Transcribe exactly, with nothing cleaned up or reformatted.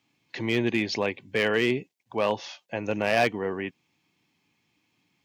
Communities like Barrie, Guelph, and the Niagara region